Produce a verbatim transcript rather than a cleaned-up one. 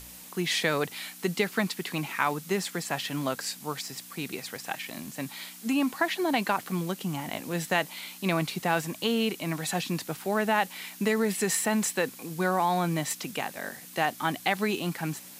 showed the difference between how this recession looks versus previous recessions. And the impression that I got from looking at it was that, you know, in two thousand eight, in recessions before that, there was this sense that we're all in this together, that on every income